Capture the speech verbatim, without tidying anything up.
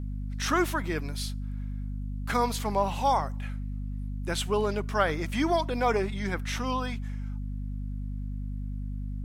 True forgiveness comes from a heart that's willing to pray. If you want to know that you have truly